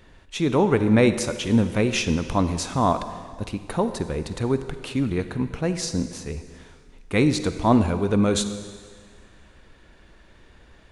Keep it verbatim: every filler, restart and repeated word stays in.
She had already made such innovation upon his heart that he cultivated her with peculiar complacency, gazed upon her with a most